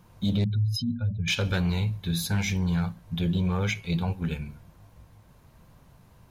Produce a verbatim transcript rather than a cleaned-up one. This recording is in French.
Il est aussi à de Chabanais, de Saint-Junien, de Limoges et d'Angoulême.